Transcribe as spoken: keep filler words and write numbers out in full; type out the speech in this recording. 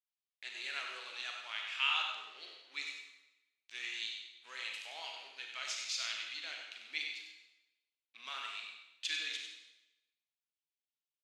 and the N R L are now playing hardball with the grand final, they're basically saying if you don't commit money to these